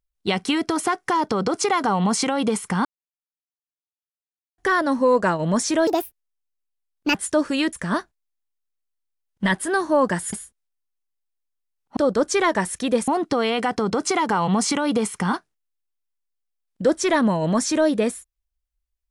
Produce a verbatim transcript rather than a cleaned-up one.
野球とサッカーとどちらが面白いですか？サッカーの方が面白いです。夏と冬ですか？夏の方が好きです。とどちらが好きですか？本と映画とどちらが面白いですか？どちらも面白いです。